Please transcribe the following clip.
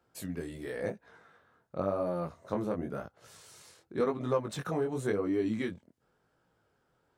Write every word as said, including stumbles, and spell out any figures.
있습니다, 이게. 아, 감사합니다. 여러분들도 한번 체크 한번 해보세요. 예, 이게